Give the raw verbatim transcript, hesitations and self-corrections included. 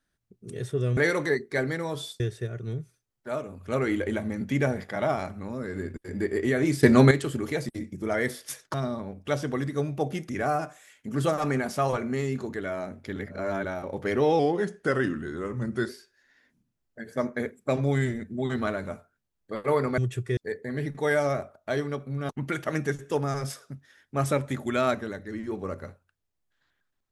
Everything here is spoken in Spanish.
Eso da Me mucho alegro que, que al que menos, desear, ¿no? claro, claro, y, la- y las mentiras descaradas, ¿no? De- de- de- de- ella dice, no me he hecho cirugías y, y tú la ves, ah, clase política un poquito tirada, incluso han amenazado al médico que la, que le, a la operó, es terrible, realmente es, está, está muy, muy mal acá. Pero bueno, me- Mucho que eh, en México ya hay una, una completamente esto más, más articulada que la que vivo por acá.